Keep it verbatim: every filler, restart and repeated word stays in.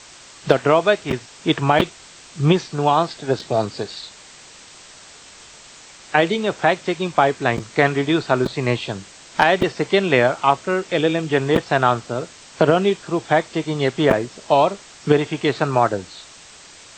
The drawback is it might miss nuanced responses. Adding a fact-checking pipeline can reduce hallucination. Add a second layer after L L M generates an answer, run it through fact-checking A P Is or verification models.